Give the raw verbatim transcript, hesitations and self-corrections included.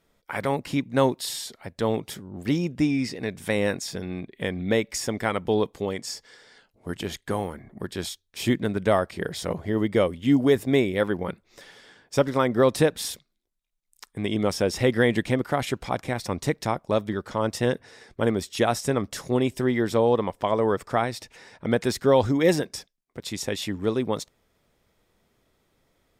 I don't keep notes. I don't read these in advance and, and make some kind of bullet points. We're just going. We're just shooting in the dark here. So here we go. You with me, everyone. Subject line, girl tips. And the email says, hey, Granger, came across your podcast on TikTok. Love your content. My name is Justin. I'm twenty-three years old. I'm a follower of Christ. I met this girl who isn't, but she says she really wants to.